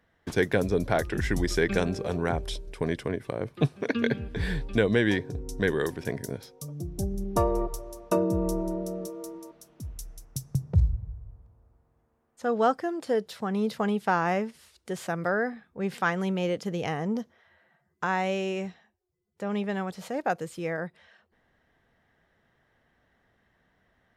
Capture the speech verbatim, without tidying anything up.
Say Guns Unpacked, or should we say Guns Unwrapped twenty twenty-five? No, maybe maybe we're overthinking this. So welcome to twenty twenty-five, December. We finally made it to the end. I don't even know what to say about this year.